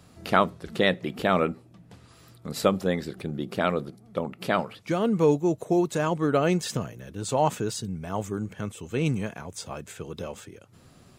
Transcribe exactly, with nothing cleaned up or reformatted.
count that can't be counted, and some things that can be counted that don't count. John Bogle quotes Albert Einstein at his office in Malvern, Pennsylvania, outside Philadelphia.